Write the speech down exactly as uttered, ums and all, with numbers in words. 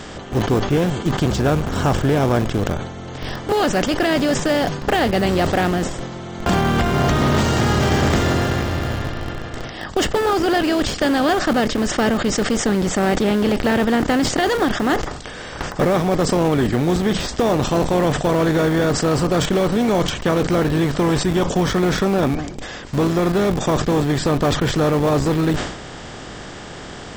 Utopiya, ikkinchidan xavfli avantyura. Bu Ozodlik radiosi, Pragadan gapiramiz. Ushbu mavzularga o'tishdan avval xabarchimiz Farruh Yusufiy so'nggi soat yangiliklari bilan tanishtiradi. Marhamat. Rahmat, assalomu alaykum. O'zbekiston Xalqaro fuqarolik aviatsiyasi tashkilotining ochiq kalitlar direktoriyasiga qo'shilishini bildirdi. Bu haqda O'zbekiston Tashqi ishlar vazirligi